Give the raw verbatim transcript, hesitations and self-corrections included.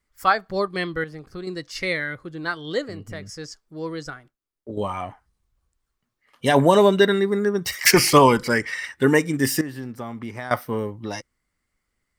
Five board members, including the chair, who do not live in mm-hmm. Texas, will resign. Wow. Yeah, one of them didn't even live in Texas, so it's like they're making decisions on behalf of like